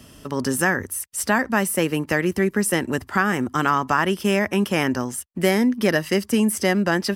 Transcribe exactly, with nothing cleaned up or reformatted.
desserts. Start by saving thirty-three percent with Prime on all body care and candles. Then get a fifteen stem bunch of